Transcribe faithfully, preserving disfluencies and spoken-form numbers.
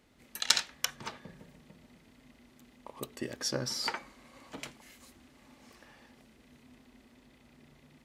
Clip the excess.